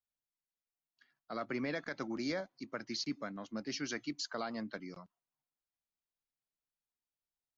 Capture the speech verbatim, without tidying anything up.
A la primera categoria hi participen els mateixos equips que l'any anterior.